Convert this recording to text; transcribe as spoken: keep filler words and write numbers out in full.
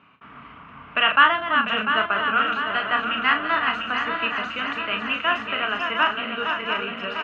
Prepara conjunts de patrons determinant-ne especificacions tècniques per a la seva industrialització.